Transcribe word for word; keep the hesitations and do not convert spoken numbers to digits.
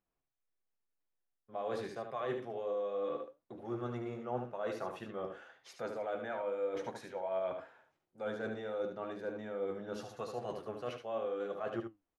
Bah ouais, c'est ça. Pareil pour euh, Good Morning England. Pareil, c'est un film euh, qui se passe dans la mer. Euh, je crois que c'est genre euh, dans les années, euh, dans les années euh, mille neuf cent soixante, un truc comme ça, je crois. euh, radio.